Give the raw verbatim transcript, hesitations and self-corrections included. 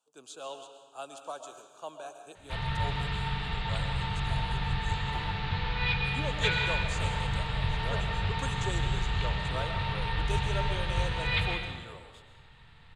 themselves on these projects have come back and hit me up and told me, you don't get it done saying that. We're pretty jaded as adults, right? But they get up there and they act like fourteen year olds.